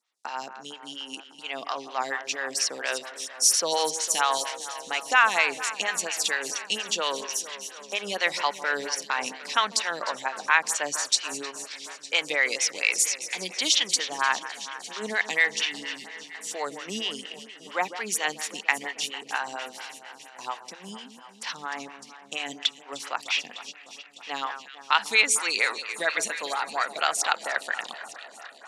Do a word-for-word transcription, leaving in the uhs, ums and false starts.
uh, maybe, you know, a larger sort of soul self, my guides, ancestors, angels, any other helpers I encounter or have access to in various ways. In addition to that, lunar energy for me represents the energy of alchemy, time, and reflection. Now, obviously it represents a lot more, but I'll stop there for now.